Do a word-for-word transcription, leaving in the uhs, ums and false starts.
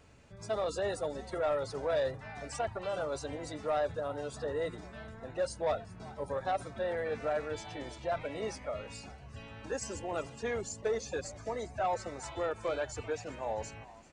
San Jose is only two hours away, and Sacramento is an easy drive down Interstate eighty. And guess what? Over half of Bay Area drivers choose Japanese cars. This is one of two spacious twenty thousand square foot exhibition halls